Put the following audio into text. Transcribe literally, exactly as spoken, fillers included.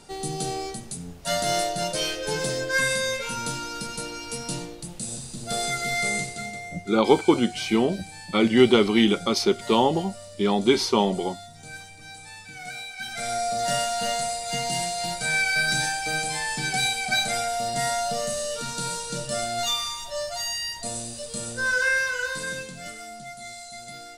La reproduction a lieu d'avril à septembre et en décembre.